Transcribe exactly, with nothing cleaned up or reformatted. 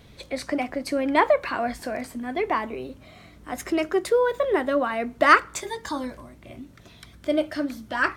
is connected to another power source, another battery, that's connected to it with another wire back to the color organ. Then it comes back